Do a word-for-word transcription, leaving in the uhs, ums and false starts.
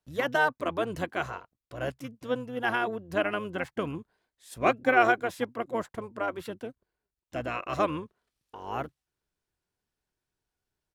यदा प्रबन्धकः प्रतिद्वन्द्विनः उद्धरणं द्रष्टुं स्वग्राहकस्य प्रकोष्ठं प्राविशत् तदा अहम् आर्तम्।